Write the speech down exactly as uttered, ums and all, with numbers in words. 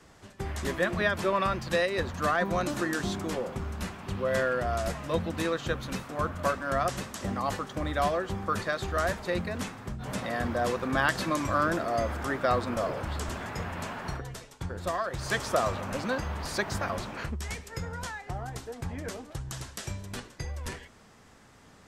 The event we have going on today is Drive One for Your School. It's where uh, local dealerships and Ford partner up and offer twenty dollars per test drive taken, and uh, with a maximum earn of three thousand dollars. Sorry, six thousand dollars, isn't it? six thousand dollars.